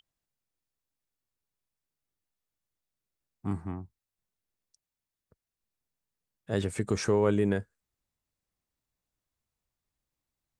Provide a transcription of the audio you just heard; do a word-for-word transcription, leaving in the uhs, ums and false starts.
Uhum. É, já fica o show ali, né?